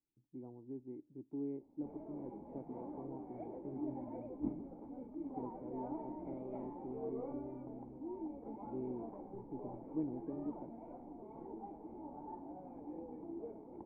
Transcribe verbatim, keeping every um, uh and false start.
digamos, desde, yo tuve la oportunidad de escucharlo como en dos mil veintiuno, creo que había sacado ese álbum de, ¿cómo se llama? Bueno, el segundo parte.